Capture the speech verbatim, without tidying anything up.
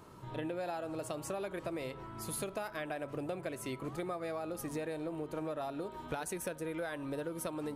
రెండు వేల ఆరు వందల సంవత్సరాల క్రితమే సుశ్రుత అండ్ ఆయన బృందం కలిసి కృత్రిమ అవయవాలు, సిజేరియన్లు, మూత్రంలో రాళ్ళు, ప్లాస్టిక్ సర్జరీలు అండ్ మెదడుకు సంబంధించిన